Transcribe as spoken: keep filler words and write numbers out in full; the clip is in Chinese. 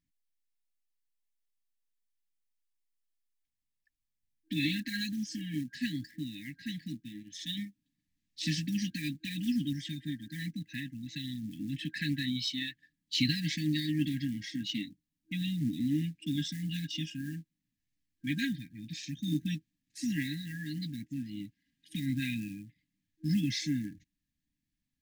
对呀，大家都是看客，而看客本身其实都是大大多数都是消费者，当然不排除像我们去看待一些其他的商家遇到这种事情，因为我们作为商家，其实没办法，有的时候会自然而然的把自己放在了弱势